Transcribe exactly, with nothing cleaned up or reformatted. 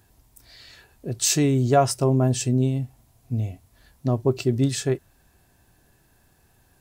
Чи я став менше? Ні. Ні. Навпаки, більше.